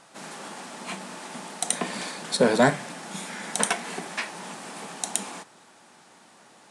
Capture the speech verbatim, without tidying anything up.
So then